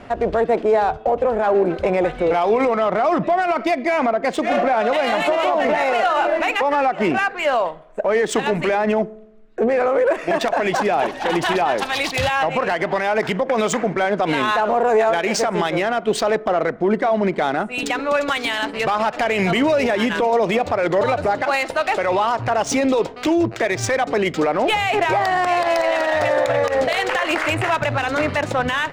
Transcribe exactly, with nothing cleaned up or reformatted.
Happy birthday aquí a otro Raúl en el estudio. Raúl, uno, Raúl, póngalo aquí en cámara, que es su cumpleaños. Venga, póngalo aquí. Venga, póngalo aquí. Rápido. Hoy es su cumpleaños. Míralo, mira. Muchas felicidades, felicidades. Felicidades. No, porque hay que poner al equipo cuando es su cumpleaños también. Claro. Estamos rodeados. Larissa, mañana tú sales para República Dominicana. Sí, ya me voy mañana. Si vas a estar en vivo desde allí todos los días para el Gorro y la Placa. Por supuesto que pero sí. Vas a estar haciendo tu tercera película, ¿no? Yay, Raúl. Yay. Contenta, listísima, preparando mi personaje.